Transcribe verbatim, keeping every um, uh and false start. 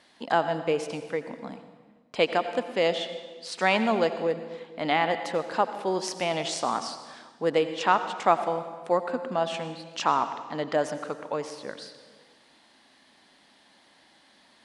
oven, basting frequently. Take up the fish, strain the liquid, and add it to a cupful of Spanish sauce with a chopped truffle, four cooked mushrooms chopped, and a dozen cooked oysters.